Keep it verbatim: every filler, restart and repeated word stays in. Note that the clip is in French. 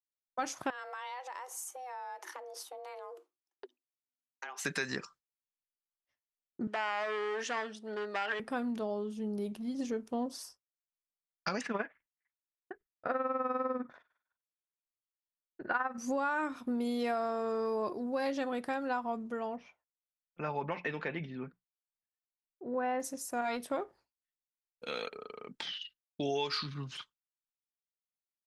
Moi, je ferais un mariage assez euh, traditionnel, hein. Alors, c'est-à-dire? Bah, euh, j'ai envie de me marier quand même dans une église, je pense. Ah oui, c'est vrai? Euh, à voir, mais euh, ouais, j'aimerais quand même la robe blanche. La robe blanche, et donc à l'église, ouais. Ouais, c'est ça. Et toi? Euh, pff, oh, je, je-